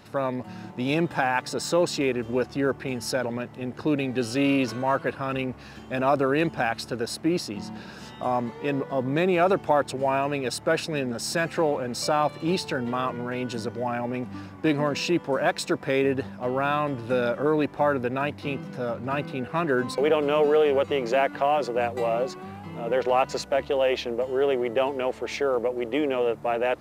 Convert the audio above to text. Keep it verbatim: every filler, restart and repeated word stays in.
from the impacts associated with European settlement, including disease, market hunting, and other impacts to the species. Um, in uh, many other parts of Wyoming, especially in the central and southeastern mountain ranges of Wyoming, bighorn sheep were extirpated around the early part of the nineteenth to nineteen hundreds. We don't know really what the exact cause of that was. Uh, there's lots of speculation, but really we don't know for sure. But we do know that by that